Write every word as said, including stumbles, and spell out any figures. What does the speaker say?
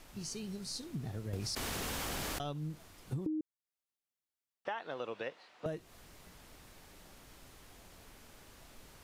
Be seeing him soon at a race. Um, who... That in a little bit. But...